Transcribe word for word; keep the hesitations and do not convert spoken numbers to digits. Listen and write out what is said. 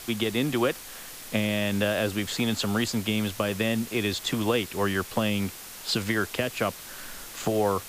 we get into it. And uh, as we've seen in some recent games, by then it is too late, or you're playing severe catch-up for